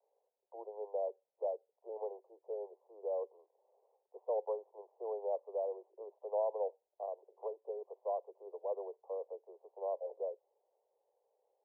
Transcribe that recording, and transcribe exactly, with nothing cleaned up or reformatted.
putting in that, that game-winning P K in the shootout and the celebration ensuing after that. It was it was phenomenal. Um, a great day for soccer, too. The weather was perfect. It was just an awesome day.